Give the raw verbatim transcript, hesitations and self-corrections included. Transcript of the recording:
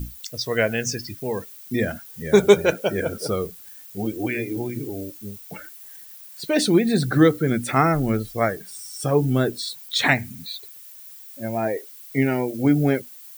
That's why I got an N sixty-four. Yeah, yeah, yeah, yeah. So we, we, we, we, especially we just grew up in a time where it's like so much changed. And like, you know, we went